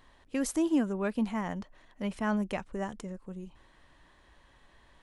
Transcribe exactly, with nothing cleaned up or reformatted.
He was thinking of the work in hand, and he found the gap without difficulty.